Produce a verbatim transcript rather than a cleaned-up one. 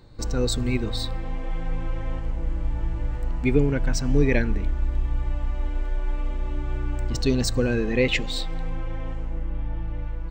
Estados Unidos. Vivo en una casa muy grande. Y estoy en la escuela de derechos.